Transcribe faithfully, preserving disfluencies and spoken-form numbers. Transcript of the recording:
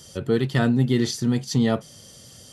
Böyle kendini geliştirmek için